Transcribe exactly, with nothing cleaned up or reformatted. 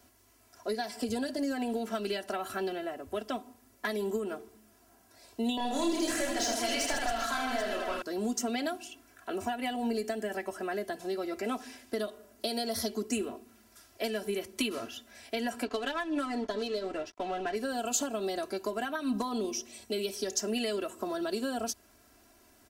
Oiga, es que yo no he tenido a ningún familiar trabajando en el aeropuerto. A ninguno. Ningún dirigente socialista trabajando en el aeropuerto. Y mucho menos, a lo mejor habría algún militante de recoge maletas, no digo yo que no, pero en el ejecutivo, en los directivos, en los que cobraban noventa mil euros, como el marido de Rosa Romero, que cobraban bonus de dieciocho mil euros, como el marido de Rosa